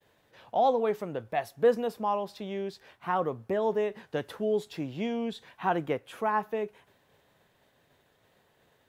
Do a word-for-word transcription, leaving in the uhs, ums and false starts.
All the way from the best business models to use, how to build it, the tools to use, how to get traffic.